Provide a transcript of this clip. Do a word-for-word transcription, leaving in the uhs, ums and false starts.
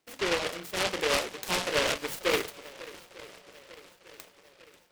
School in Salvador, the capital of the state.